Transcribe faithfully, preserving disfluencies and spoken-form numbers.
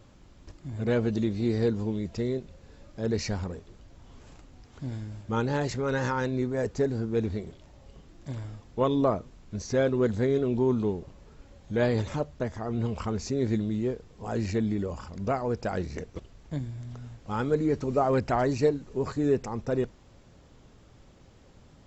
رافد اللي فيه ألف ومئتين على شهرين. معناها ايش معناها؟ عني مئة ألف بألفين. والله إنسان وألفين نقول له لا ينحطك عنهم خمسين في المية وعجل لي الآخر، ضع وتعجل. وعملية ضع وتعجل أخذت عن طريق